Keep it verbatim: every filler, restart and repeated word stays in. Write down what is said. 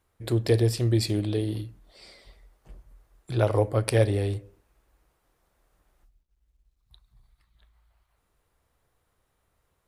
Tú te harías invisible y, y la ropa quedaría ahí.